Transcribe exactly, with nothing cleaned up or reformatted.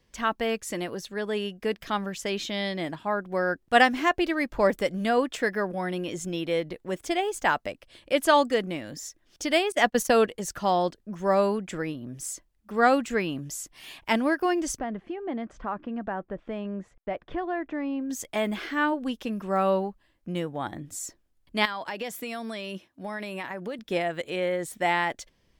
topics, and it was really good conversation and hard work. But I'm happy to report that no trigger warning is needed with today's topic. It's all good news. Today's episode is called Grow Dreams. Grow Dreams. And we're going to spend a few minutes talking about the things that kill our dreams and how we can grow new ones. Now, I guess the only warning I would give is that